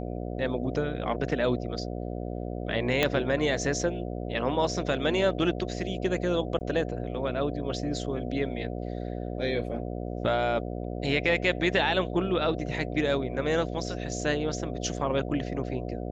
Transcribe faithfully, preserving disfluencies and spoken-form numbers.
هي موجوده عربيه الاودي مثلا، مع ان هي في المانيا اساسا. يعني هم اصلا في المانيا دول التوب ثلاثة كده كده، اكبر ثلاثه اللي هو الاودي ومرسيدس والبي ام يعني. ايوه فاهم. فهي كده كده بقية العالم كله اودي، دي حاجه كبيره قوي. انما هنا في مصر تحسها ايه، مثلا بتشوف عربيه كل فين وفين كده.